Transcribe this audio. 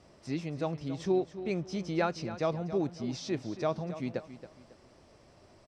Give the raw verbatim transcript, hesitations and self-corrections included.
质询中提出，并积极邀请交通部及市府交通局等